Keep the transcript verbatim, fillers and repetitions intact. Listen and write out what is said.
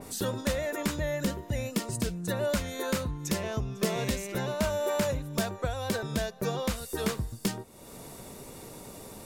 So many, many things to tell you. Tell me. For this love